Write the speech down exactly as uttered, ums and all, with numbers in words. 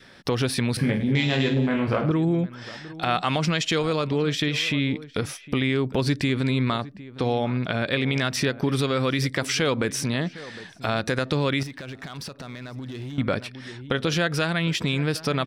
to, že si musíme vymieňať jednu menu za druhú. A, a možno ešte oveľa dôležitejší vplyv pozitívny má to eliminácia kurzového rizika všeobecne, a teda toho rizika, že kam sa tá mena bude hýbať. Pretože ak zahraničný investor